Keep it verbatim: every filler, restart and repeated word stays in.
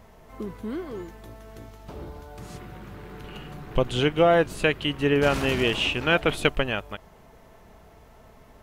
Поджигает всякие деревянные вещи. Но это все понятно.